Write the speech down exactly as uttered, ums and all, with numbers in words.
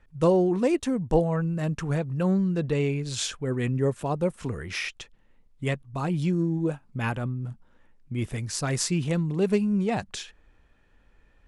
though later born and to have known the days wherein your father flourished, yet by you, madam, methinks I see him living yet.